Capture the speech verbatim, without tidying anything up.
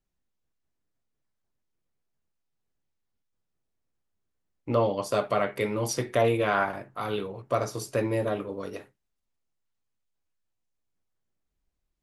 No, o sea, para que no se caiga algo, para sostener algo, vaya.